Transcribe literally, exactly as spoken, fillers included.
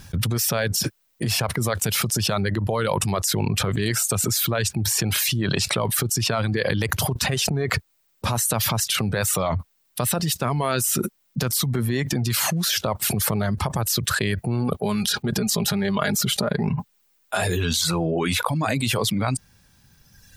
Du bist seit, ich habe gesagt, seit vierzig Jahren der Gebäudeautomation unterwegs. Das ist vielleicht ein bisschen viel. Ich glaube, vierzig Jahre in der Elektrotechnik passt da fast schon besser. Was hat dich damals dazu bewegt, in die Fußstapfen von deinem Papa zu treten und mit ins Unternehmen einzusteigen? Also, ich komme eigentlich aus einem ganz